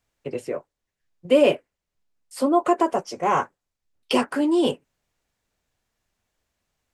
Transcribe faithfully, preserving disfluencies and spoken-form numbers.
けですよ。で、その方たちが逆に